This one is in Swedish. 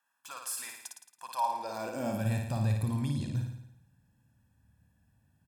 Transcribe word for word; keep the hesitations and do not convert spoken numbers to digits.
Plötsligt, på tal om den här överhettande ekonomin.